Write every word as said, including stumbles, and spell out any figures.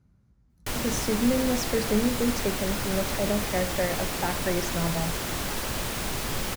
The pseudonym was presumably taken from the title character of Thackeray's novel.